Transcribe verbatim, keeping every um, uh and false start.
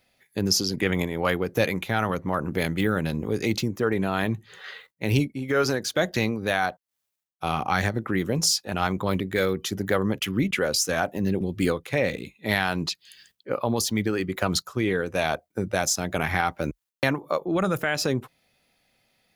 and this isn't giving any away, with that encounter with Martin Van Buren in with eighteen thirty-nine. And he, he goes in expecting that uh, I have a grievance and I'm going to go to the government to redress that, and then it will be okay. And it almost immediately becomes clear that that's not going to happen. And one of the fascinating